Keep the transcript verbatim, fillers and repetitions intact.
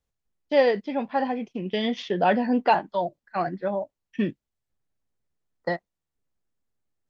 这这种拍的还是挺真实的，而且很感动。看完之后，嗯，对。